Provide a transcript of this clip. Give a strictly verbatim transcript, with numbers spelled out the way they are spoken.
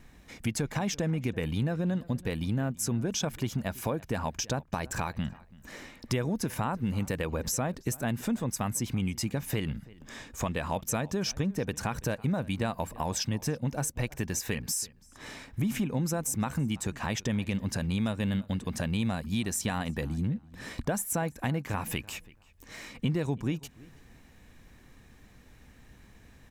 wie türkeistämmige Berlinerinnen und Berliner zum wirtschaftlichen Erfolg der Hauptstadt beitragen. Der rote Faden hinter der Website ist ein fünfundzwanzigminütiger Film. Von der Hauptseite springt der Betrachter immer wieder auf Ausschnitte und Aspekte des Films. Wie viel Umsatz machen die türkeistämmigen Unternehmerinnen und Unternehmer jedes Jahr in Berlin? Das zeigt eine Grafik. In der Rubrik